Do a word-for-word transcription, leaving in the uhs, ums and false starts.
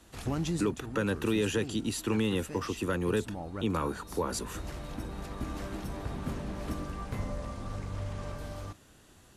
lub penetruje rzeki i strumienie w poszukiwaniu ryb i małych płazów.